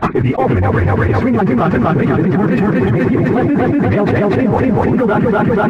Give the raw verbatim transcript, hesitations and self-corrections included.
The ultimate no-brainer, no-brainer, swing line, swing line, swing line, swing line, swing line, swing line, swing line, swing line, swing line, swing line, swing line, swing line,